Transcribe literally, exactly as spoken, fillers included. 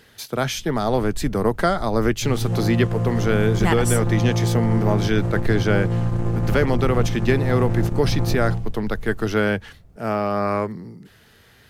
strašne málo vecí do roka, ale väčšinou sa to zíde potom, že, že do jedného týždňa, či som mal, že také, že dve moderovačky, Deň Európy v Košiciach, potom také akože uh,